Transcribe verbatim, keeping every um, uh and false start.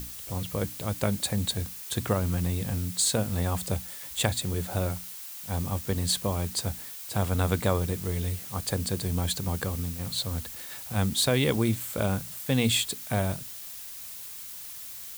plants, but I, I don't tend to, to grow many, and certainly after chatting with her, um, I've been inspired to, to have another go at it, really. I tend to do most of my gardening outside. Um, so yeah, we've uh, finished uh,